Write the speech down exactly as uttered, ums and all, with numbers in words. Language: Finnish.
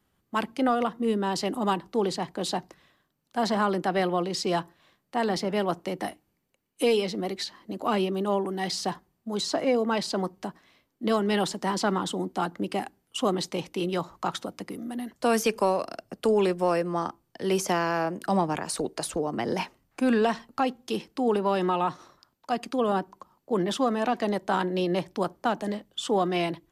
markkinoilla myymään sen oman tuulisähkönsä tasehallintavelvollisia. Tällaisia velvoitteita ei esimerkiksi niin kuin aiemmin ollut näissä muissa E U-maissa, mutta ne on menossa tähän samaan suuntaan, mikä Suomessa tehtiin jo kaksituhattakymmenen. Toisiko tuulivoima lisää omavaraisuutta Suomelle? Kyllä, kaikki tuulivoimala, kaikki tuulivoimat, kun ne Suomeen rakennetaan, niin ne tuottaa tänne Suomeen